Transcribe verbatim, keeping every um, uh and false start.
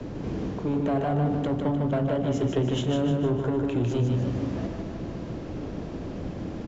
Kuih Topong Pandan is a traditional local cuisine.